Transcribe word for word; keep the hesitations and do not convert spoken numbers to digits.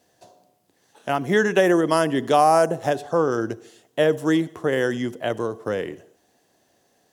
And I'm here today to remind you, God has heard every prayer you've ever prayed.